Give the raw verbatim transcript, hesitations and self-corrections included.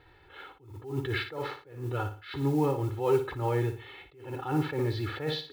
und bunte Stoffbänder, Schnur und Wollknäuel, deren Anfänge sie fest